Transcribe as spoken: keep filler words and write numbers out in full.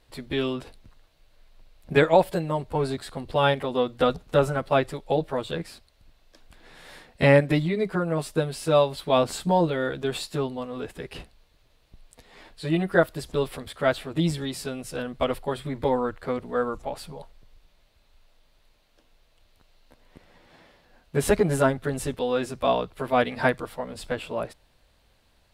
to build. They're often non-POSIX compliant, although that doesn't apply to all projects. And the unikernels themselves, while smaller, they're still monolithic. So Unicraft is built from scratch for these reasons, and but of course we borrowed code wherever possible. The second design principle is about providing high-performance specialized